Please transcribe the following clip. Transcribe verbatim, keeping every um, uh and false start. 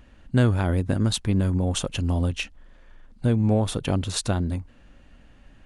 No, Harry, there must be no more such a knowledge, no more such understanding.